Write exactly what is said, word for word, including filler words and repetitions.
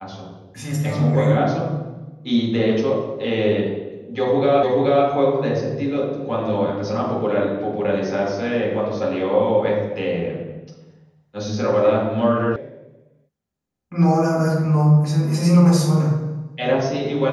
Sí, está Es un muy bueno. juegazo. Y de hecho, eh, yo jugaba, yo jugaba juegos de ese estilo cuando empezaron a popular- popularizarse, cuando salió este, no sé si recuerdas, Murder. No, la verdad es que no, ese, ese sí no me suena. Era así igual